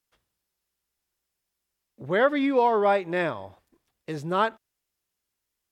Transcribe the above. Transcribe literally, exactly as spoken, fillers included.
Wherever you are right now is not